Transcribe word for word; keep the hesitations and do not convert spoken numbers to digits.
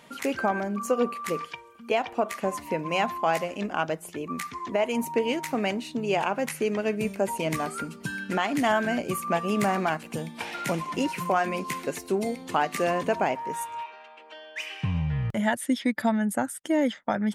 Willkommen zu Rückblick, der Podcast für mehr Freude im Arbeitsleben. Werde inspiriert von Menschen, die ihr Arbeitsleben Revue passieren lassen. Mein Name ist Marie May-Magdl und ich freue mich, dass du heute dabei bist. Herzlich willkommen, Saskia. Ich freue mich,